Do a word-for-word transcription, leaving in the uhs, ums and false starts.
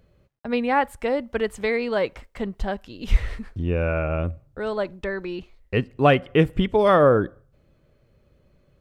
I mean, yeah, it's good, but it's very like Kentucky. Yeah. Real like Derby. It like if people are